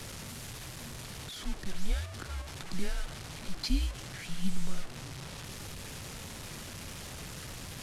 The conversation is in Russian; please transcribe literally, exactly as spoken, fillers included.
Супернянька для детей фильма.